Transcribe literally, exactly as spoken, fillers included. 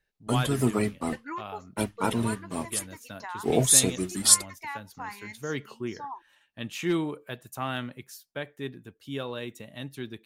Under the Rainbow um, and Madeline Love again, that's not just were also released. Defense minister. It's very clear. And Chu, at the time, expected the P L A to enter the